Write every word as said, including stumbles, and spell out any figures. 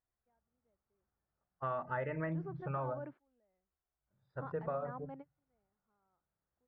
याद नहीं रहते। हाँ, आयरन मैन जो सबसे सुना होगा। पावरफुल है। हाँ, सबसे अरे नाम पावरफुल। मैंने सुने हैं, हाँ।